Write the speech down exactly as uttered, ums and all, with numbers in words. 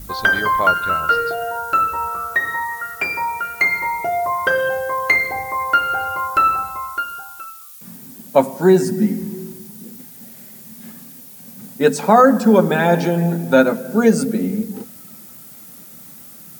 Listen to your podcasts. A frisbee. It's hard to imagine that a frisbee